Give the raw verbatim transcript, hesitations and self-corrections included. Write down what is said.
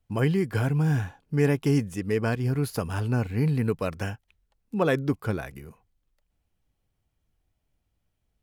मैले घरमा मेरा केही जिम्मेवारीहरू सम्हाल्न ऋण लिनुपर्दा मलाई दुःख लाग्यो।